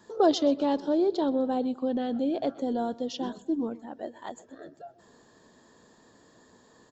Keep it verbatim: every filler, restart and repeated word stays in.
با شرکت‌های جمع‌آوری کننده اطلاعات شخصی مرتبط هستند.